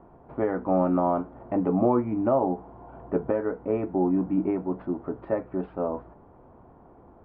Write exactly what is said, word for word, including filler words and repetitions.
fair going on. And the more you know, the better able you'll be able to protect yourself